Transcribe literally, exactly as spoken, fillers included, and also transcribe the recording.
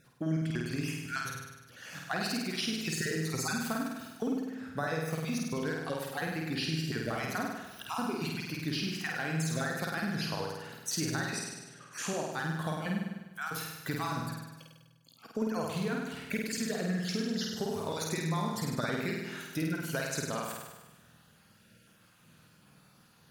und beglichen hat. Weil ich die Geschichte sehr interessant fand und weil verwiesen wurde auf eine Geschichte weiter, habe ich mir die Geschichte eins weiter angeschaut. Sie heißt, vor Ankommen wird gewarnt. Und auch hier gibt es wieder einen schönen Spruch aus dem Mountainbiking, den man vielleicht sogar